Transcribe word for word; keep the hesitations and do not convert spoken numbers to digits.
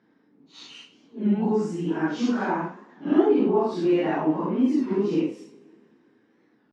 Ngozi and Chuka normally work together on community projects.